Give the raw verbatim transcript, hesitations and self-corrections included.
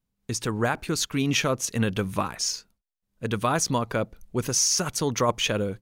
is to wrap your screenshots in a device. A device mockup with a subtle drop shadow